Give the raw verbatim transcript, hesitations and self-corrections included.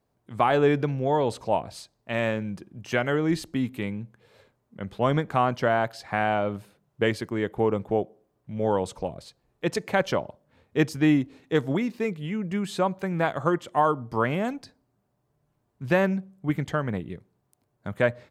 violated the morals clause. And generally speaking, employment contracts have basically a quote-unquote morals clause. It's a catch-all. It's the, if we think you do something that hurts our brand, then we can terminate you. Okay?